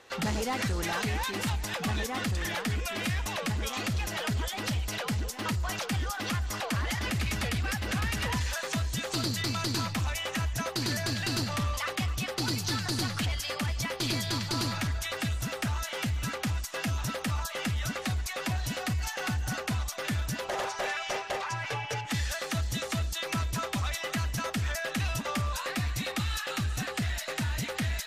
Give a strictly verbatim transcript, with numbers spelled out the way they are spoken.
Bahera Tola Bahera Tola